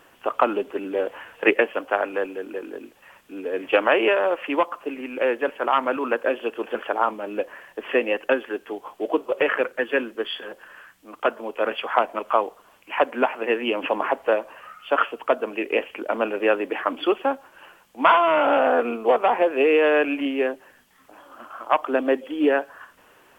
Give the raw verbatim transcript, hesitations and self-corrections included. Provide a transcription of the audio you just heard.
تقلد الرئاسة نتاع الجمعية في وقت اللي الجلسة العامة الأولى تأجلت والجلسة العامة الثانية تأجلت، وقد آخر أجل باش نقدموا ترشحات نلقاو لحد اللحظة هذه ما فما حتى شخص تقدم لرئاسة الأمل الرياضي بحمسوسة. مع الوضع هذا اللي عقلة مادية